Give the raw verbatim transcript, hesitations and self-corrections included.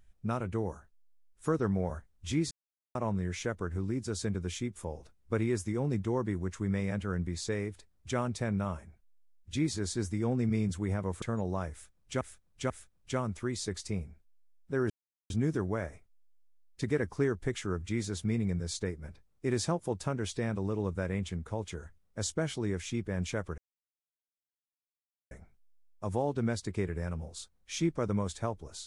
not a door. Furthermore, Jesus is not only our shepherd who leads us into the sheepfold, but he is the only door by which we may enter and be saved, John ten nine. Jesus is the only means we have of eternal life, John three sixteen. There is neither way. To get a clear picture of Jesus' meaning in this statement, it is helpful to understand a little of that ancient culture, especially of sheep and shepherding. Of all domesticated animals, sheep are the most helpless.